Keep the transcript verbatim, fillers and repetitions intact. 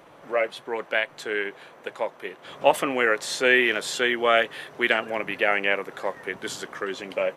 ropes brought back to the cockpit. Often we're at sea in a seaway, we don't want to be going out of the cockpit. This is a cruising boat.